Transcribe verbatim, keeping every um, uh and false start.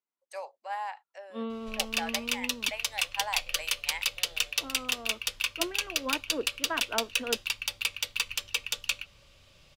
จบว่า เออ อืจบแล้วได้งาน ได้ม เงินเท่าไร อะไรอย่างเงี้ย อืม เออ ก็ไม่รู้ว่าจุดที่แบบเรา เธอ